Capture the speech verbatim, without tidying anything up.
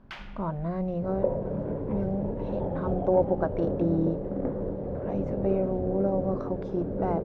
ก่อนหน้านี้ก็ยังเห็นทำตัวปกติดีใครจะไปรู้เราว่าเขาคิดแบบ